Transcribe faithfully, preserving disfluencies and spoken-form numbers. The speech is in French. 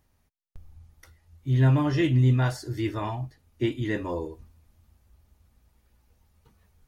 Il a mangé une limace vivante et il est mort.